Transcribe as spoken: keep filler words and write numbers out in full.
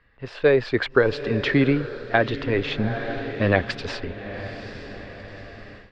His face expressed entreaty, agitation, and ecstasy.